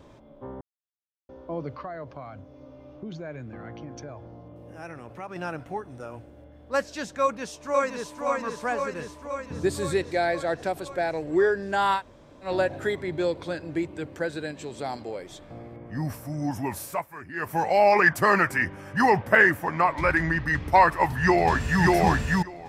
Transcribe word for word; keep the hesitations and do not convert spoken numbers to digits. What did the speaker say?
Oh, the cryopod. Who's that in there? I can't tell. I don't know. Probably not important, though. Let's just go destroy go this destroy, former destroy, president. Destroy, destroy, this is it, guys. Our toughest battle. We're not going to let creepy Bill Clinton beat the presidential zomboys. You fools will suffer here for all eternity. You will pay for not letting me be part of your you. Your you.